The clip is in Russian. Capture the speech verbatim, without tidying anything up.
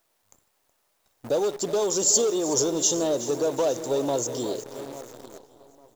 Да вот тебя уже серия уже начинает догобать твои мозги.